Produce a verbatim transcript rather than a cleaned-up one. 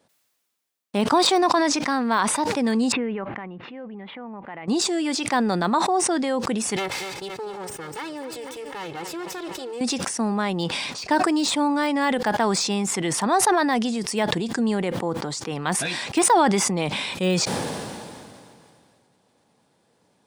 えー、今週のこの時間はあさってのにじゅうよっか日曜日の正午からにじゅうよじかんの生放送でお送りする日本放送だいよんじゅうきゅうかいラジオチャリティーミュージックスを前に視覚に障害のある方を支援するさまざまな技術や取り組みをレポートしています、はい、今朝はですね、えー